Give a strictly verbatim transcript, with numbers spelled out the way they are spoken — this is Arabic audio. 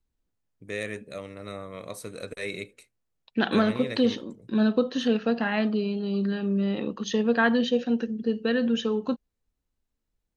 بارد او ان انا اقصد اضايقك. لا، ما انا فاهماني؟ كنتش لكن ما انا كنت شايفاك عادي يعني، لما كنت شايفاك عادي وشايفه انت بتتبرد وش- وكنت